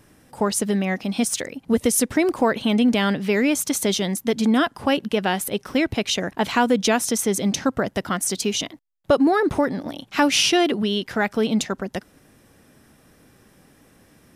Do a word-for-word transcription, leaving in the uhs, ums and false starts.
course of American history, with the Supreme Court handing down various decisions that do not quite give us a clear picture of how the justices interpret the Constitution. But more importantly, how should we correctly interpret the